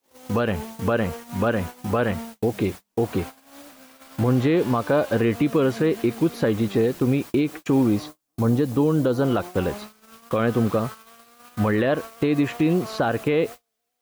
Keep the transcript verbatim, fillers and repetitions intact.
बरें बरें बरें बरें ओके ओके. म्हणजे म्हाका रेटी परसय एकूच सायजीचे तुमी एक चोवीस म्हणजे दोन डझन लागतलेच, कळ्ळें तुमकां? म्हणल्यार ते दिश्टीन सारके